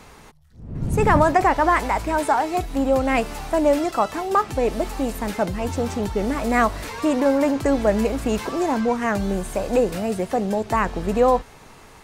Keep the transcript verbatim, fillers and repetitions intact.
Xin cảm ơn tất cả các bạn đã theo dõi hết video này. Và nếu như có thắc mắc về bất kỳ sản phẩm hay chương trình khuyến mại nào thì đường link tư vấn miễn phí cũng như là mua hàng mình sẽ để ngay dưới phần mô tả của video.